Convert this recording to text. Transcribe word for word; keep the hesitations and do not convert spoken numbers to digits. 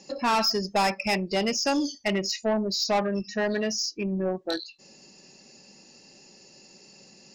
The pass is by Camp Denison and its former southern terminus in Milford.